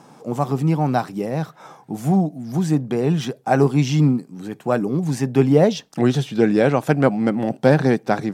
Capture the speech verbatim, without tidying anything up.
On va revenir en arrière. Vous, vous êtes belge. À l'origine, vous êtes wallon. Vous êtes de Liège ? Oui, je suis de Liège. En fait, mon père est arrivé